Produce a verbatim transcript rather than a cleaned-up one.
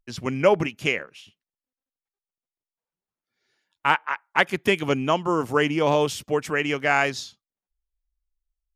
is when nobody cares. I, I, I could think of a number of radio hosts, sports radio guys,